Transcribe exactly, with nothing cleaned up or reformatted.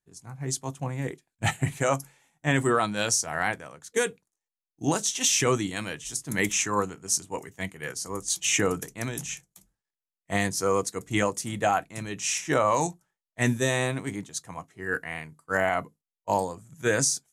is not how you spell twenty-eight. There you go. And if we run this, all right, that looks good. Let's just show the image just to make sure that this is what we think it is. So let's show the image. And so let's go P L T dot image show. And then we can just come up here and grab all of this